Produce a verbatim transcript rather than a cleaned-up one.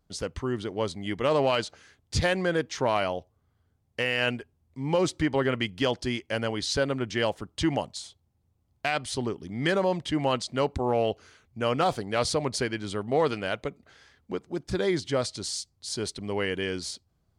that proves it wasn't you. But otherwise, ten-minute trial, and most people are going to be guilty, and then we send them to jail for two months. Absolutely. Minimum two months, no parole, no nothing. Now, some would say they deserve more than that, but with, with today's justice system the way it is,